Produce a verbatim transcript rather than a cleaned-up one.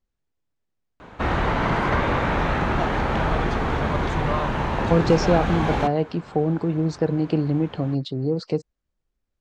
और जैसे आपने बताया कि फ़ोन को यूज़ करने की लिमिट होनी चाहिए, उसके